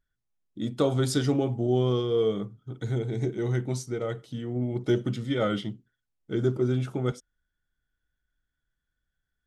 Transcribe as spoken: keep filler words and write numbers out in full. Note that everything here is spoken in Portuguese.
E talvez seja uma boa eu reconsiderar aqui o tempo de viagem. Aí depois a gente conversa.